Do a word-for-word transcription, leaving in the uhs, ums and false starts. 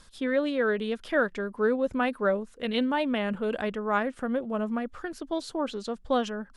peculiarity of character grew with my growth, and in my manhood I derived from it one of my principal sources of pleasure.